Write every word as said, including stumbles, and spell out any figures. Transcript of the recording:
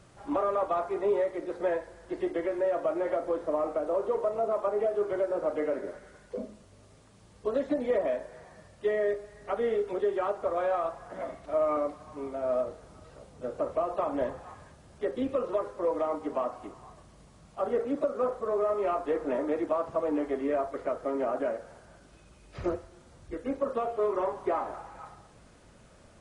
मरना बाकी नहीं है कि जिसमें किसी बिगड़ने या बनने का कोई सवाल पैदा हो। जो बनना था बन गया, जो बिगड़ना था बिगड़ गया। पोजीशन ये है कि अभी मुझे याद करवाया सरफराज साहब ने कि पीपल्स वर्क प्रोग्राम की बात की। अब ये पीपल्स वर्क प्रोग्राम ही आप देख लें, मेरी बात समझने के लिए आपको शायद समझ में आ जाए कि पीपल्स वर्क प्रोग्राम क्या है।